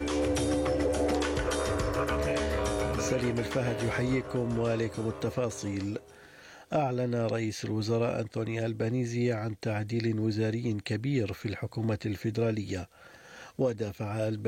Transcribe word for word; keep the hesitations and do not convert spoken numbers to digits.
سليم الفهد يحييكم وعليكم التفاصيل. أعلن رئيس الوزراء أنتوني ألبانيزي عن تعديل وزاري كبير في الحكومة الفيدرالية، ودافع